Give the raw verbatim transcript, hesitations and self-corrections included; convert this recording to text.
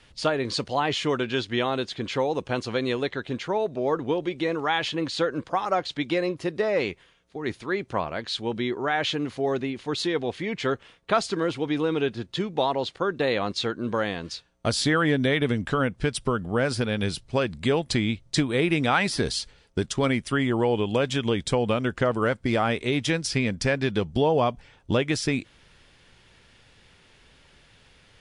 Citing supply shortages beyond its control, the Pennsylvania Liquor Control Board will begin rationing certain products beginning today. forty-three products will be rationed for the foreseeable future. Customers will be limited to two bottles per day on certain brands. A Syrian native and current Pittsburgh resident has pled guilty to aiding ISIS. The twenty-three-year-old allegedly told undercover F B I agents he intended to blow up Legacy